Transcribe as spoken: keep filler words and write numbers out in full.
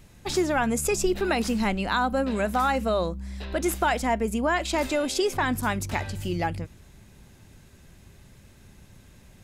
She's around the city promoting her new album, Revival. But despite her busy work schedule, she's found time to catch a few London